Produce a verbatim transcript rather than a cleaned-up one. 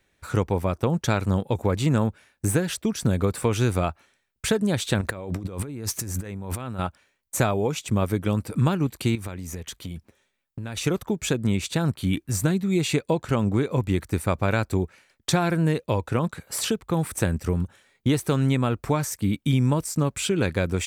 chropowatą, czarną okładziną ze sztucznego tworzywa. Przednia ścianka obudowy jest zdejmowana. Całość ma wygląd malutkiej walizeczki. Na środku przedniej ścianki znajduje się okrągły obiektyw aparatu. Czarny okrąg z szybką w centrum. Jest on niemal płaski i mocno przylega do